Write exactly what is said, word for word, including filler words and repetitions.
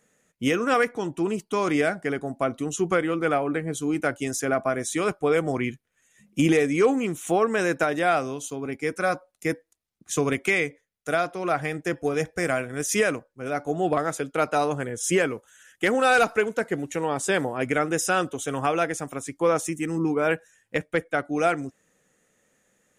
Y él una vez contó una historia que le compartió un superior de la orden jesuita a quien se le apareció después de morir y le dio un informe detallado sobre qué, tra- qué, sobre qué trato la gente puede esperar en el cielo, ¿verdad? Cómo van a ser tratados en el cielo, que es una de las preguntas que muchos nos hacemos. Hay grandes santos, se nos habla que San Francisco de Asís tiene un lugar espectacular.